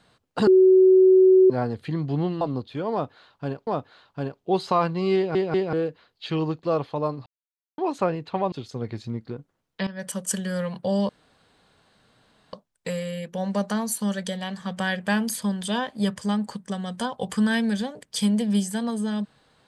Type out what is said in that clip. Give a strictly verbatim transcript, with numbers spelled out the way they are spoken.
Yani film bununla anlatıyor ama hani ama hani o sahneyi hani çığlıklar falan o sahneyi tam anlatır sana kesinlikle. Evet, hatırlıyorum. O e, bombadan sonra gelen haberden sonra yapılan kutlamada Oppenheimer'ın kendi vicdan azabı